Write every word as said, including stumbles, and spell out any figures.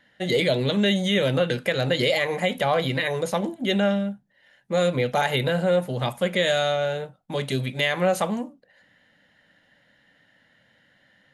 Nó dễ gần lắm, nó với mà nó được cái là nó dễ ăn, thấy cho gì nó ăn nó sống, với nó nó mèo ta thì nó phù hợp với cái ờ, môi trường Việt Nam, nó sống